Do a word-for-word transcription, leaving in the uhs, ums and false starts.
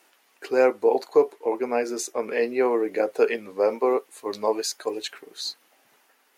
Clare Boat Club organizes an annual regatta in November for novice college crews.